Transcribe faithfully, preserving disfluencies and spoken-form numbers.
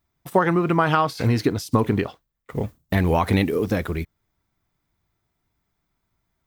before I can move into my house, and he's getting a smoking deal. Cool. And walking into it with equity.